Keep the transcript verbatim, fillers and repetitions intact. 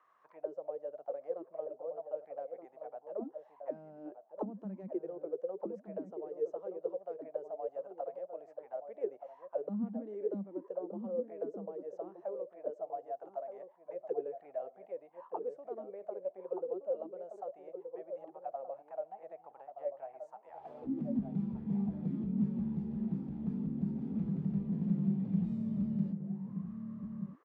ක්‍රීඩා සමාජය අතර තරගයේ රත්මලාන ගෝල් නමදා ක්‍රීඩාපීඨයේදී පැවැත්වෙනවා. තවත් තරගයක් ඉදිරියම පැවැත්වෙනවා පොලිස් ක්‍රීඩා සමාජය සහ යුද හමුදා ක්‍රීඩා සමාජය අතර තරගය පොලිස් ක්‍රීඩාපීඨයේදී. දහඅට වෙනි ඉරිදා පැවැත්වෙනවා මහනුවර ක්‍රීඩා සමාජය සහ හැවුල ක්‍රීඩා සමාජය අතර තරගය නෙත්තබෙල ක්‍රීඩාපීඨයේදී. අපි සූදානම් මේ තරග පිළිබඳව ලබන සතියේ මේ විදිහටම කතා බහ කරන්න. ඒ එක්ක ඔබට ජයග්‍රාහී සතියක්.